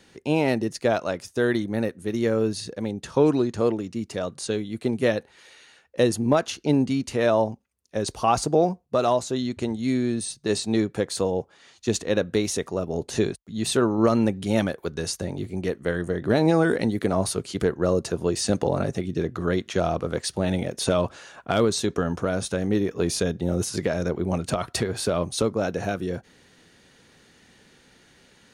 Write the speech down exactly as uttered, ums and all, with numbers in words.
And it's got like thirty minute videos. I mean, totally, totally detailed. So you can get as much in detail as possible, but also you can use this new Pixel just at a basic level too. You sort of run the gamut with this thing. You can get very, very granular, and you can also keep it relatively simple. And I think he did a great job of explaining it. So I was super impressed. I immediately said, you know, this is a guy that we want to talk to. So I'm so glad to have you.